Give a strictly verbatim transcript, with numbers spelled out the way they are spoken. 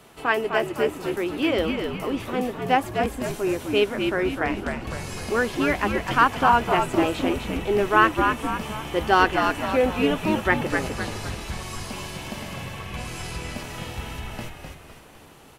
Find the best places for you, but we find the best places for your favorite furry friends. We're here at the top dog destination in the Rockies, the Dog House, here in beautiful Breckenridge.